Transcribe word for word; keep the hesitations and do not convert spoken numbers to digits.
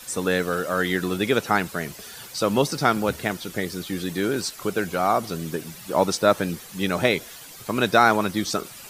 to live or, or a year to live. They give a time frame. So most of the time what cancer patients usually do is quit their jobs and they, all this stuff. And, you know, hey, if I'm going to die, I want to do something.